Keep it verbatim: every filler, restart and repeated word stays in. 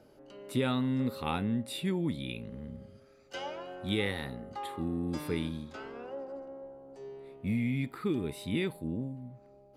江寒秋影，雁初飞。渔客携壶，